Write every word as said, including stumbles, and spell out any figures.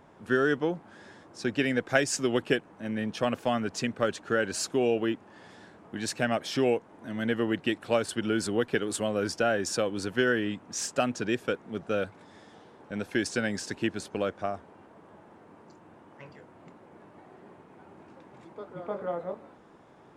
variable. So getting the pace of the wicket and then trying to find the tempo to create a score, we we just came up short, and whenever we'd get close we'd lose a wicket. It was one of those days, so it was a very stunted effort with the in the first innings to keep us below par. Thank you. Deepak Raghav.